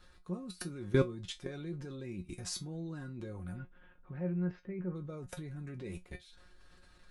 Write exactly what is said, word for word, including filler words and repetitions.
Close to the village there lived a lady, a small landowner, who had an estate of about three hundred acres.